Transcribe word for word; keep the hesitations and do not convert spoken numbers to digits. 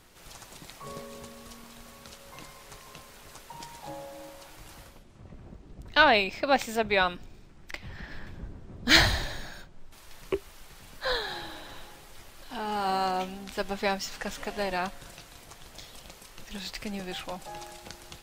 Oj, chyba się zabiłam. um, zabawiałam się w kaskadera. Troszeczkę nie wyszło.